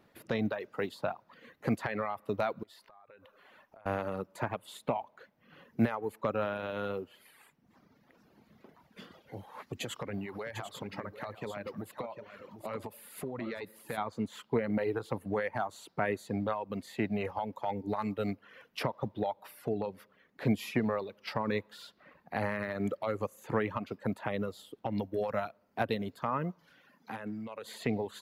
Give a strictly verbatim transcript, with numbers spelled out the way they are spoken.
fifteen day pre-sale. Container after that, we started uh, to have stock. Now we've got a, oh, we've just got a new warehouse. I'm trying to calculate it. We've got over forty-eight thousand square metres of warehouse space in Melbourne, Sydney, Hong Kong, London, chock-a-block full of consumer electronics, and over three hundred containers on the water at any time, and not a single